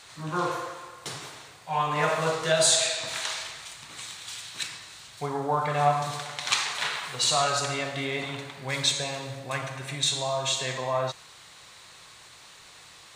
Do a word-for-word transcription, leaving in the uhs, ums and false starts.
Remember, on the uplift desk, we were working out the size of the M D eighty, wingspan, length of the fuselage, stabilized.